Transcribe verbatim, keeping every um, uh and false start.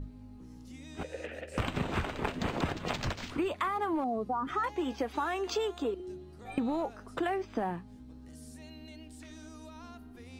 The animals are happy to find Cheeky. They walk closer.